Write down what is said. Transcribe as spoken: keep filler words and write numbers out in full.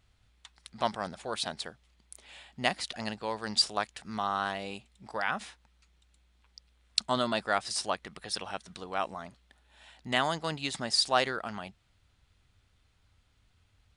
bumper on the force sensor. Next, I'm going to go over and select my graph. I'll know my graph is selected because it'll have the blue outline. Now I'm going to use my slider on my